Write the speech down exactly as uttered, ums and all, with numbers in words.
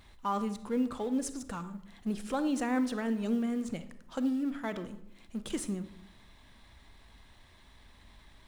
All his grim coldness was gone, and he flung his arms around the young man's neck, hugging him heartily and kissing him.